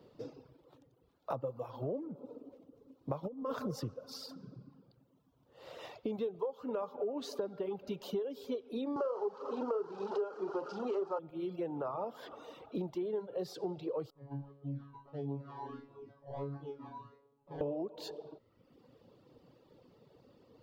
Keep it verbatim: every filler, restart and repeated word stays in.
Aber warum? Warum machen sie das? In den Wochen nach Ostern denkt die Kirche immer und immer wieder über die Evangelien nach, in denen es um die Eucharistie geht.